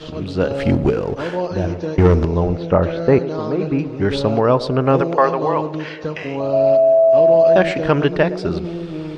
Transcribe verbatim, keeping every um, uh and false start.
if you will, that you're in the Lone Star State, or maybe you're somewhere else in another part of the world. Actually come to Texas.